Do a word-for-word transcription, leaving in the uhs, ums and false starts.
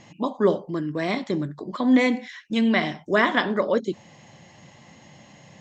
bóc lột mình quá thì mình cũng không nên, nhưng mà quá rảnh rỗi thì